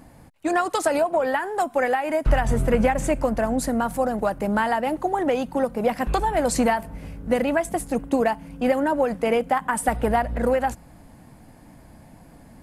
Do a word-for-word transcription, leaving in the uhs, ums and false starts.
Y un auto salió volando por el aire tras estrellarse contra un semáforo en Guatemala. Vean cómo el vehículo, que viaja a toda velocidad, derriba esta estructura y da una voltereta hasta quedar ruedas.